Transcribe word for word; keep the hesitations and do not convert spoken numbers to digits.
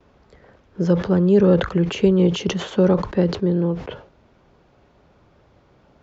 запланируй отключение через сорок пять минут